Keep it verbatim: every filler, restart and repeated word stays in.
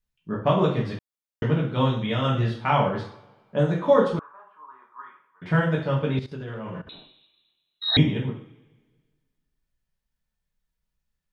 Republicans accused him of going beyond his powers, and the courts would eventually agree to return the companies to their owners. The union would